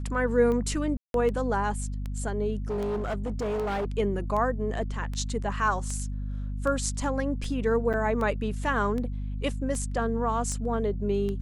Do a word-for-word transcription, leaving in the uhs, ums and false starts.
to my room to enjoy the last sunny gleam of the daylight in the garden attached to the house, first telling Peter where I might be found if Miss Dunross wanted me,